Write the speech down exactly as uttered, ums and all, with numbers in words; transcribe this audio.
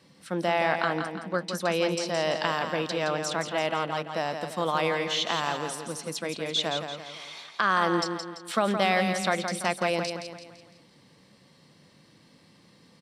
from there and worked his way into uh, radio and started out on like the, the Full Irish uh, was, was his radio show. And from there he started to segue into